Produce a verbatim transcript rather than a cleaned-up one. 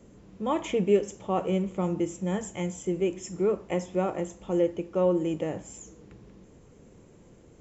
more tributes poured in from business and civics group as well as political leaders